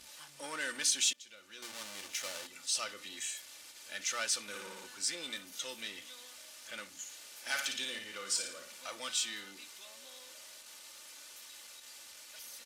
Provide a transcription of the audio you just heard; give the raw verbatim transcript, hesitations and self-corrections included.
owner, Mister Shichida, really wanted me to try, you know, saga beef and try some of their local cuisine, and told me, kind of, after dinner, he'd always say, like, I want you